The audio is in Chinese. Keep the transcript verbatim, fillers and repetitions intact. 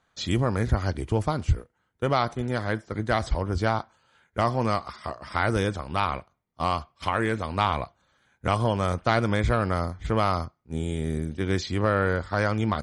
媳妇儿没事还给做饭吃，对吧？天天还在家吵着家，然后呢，孩孩子也长大了啊，孩儿也长大了，然后呢，待着没事呢，是吧？你这个媳妇儿还让你满